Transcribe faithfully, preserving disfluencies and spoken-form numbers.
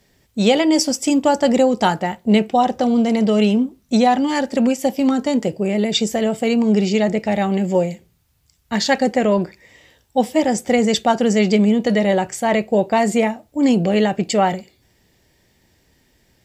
Ele ne susțin toată greutatea, ne poartă unde ne dorim, iar noi ar trebui să fim atente cu ele și să le oferim îngrijirea de care au nevoie. Așa că te rog, oferă-ți treizeci-patruzeci de minute de relaxare cu ocazia unei băi la picioare.